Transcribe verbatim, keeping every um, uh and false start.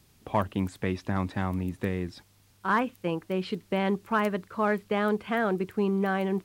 parking space downtown these days. I think they should ban private cars downtown between nine and